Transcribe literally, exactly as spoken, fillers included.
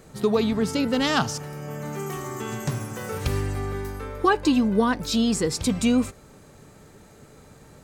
It's the way you receive, then ask. What do you want Jesus to do